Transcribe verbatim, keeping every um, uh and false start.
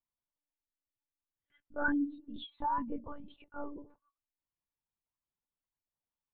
Was, ich sage euch auch,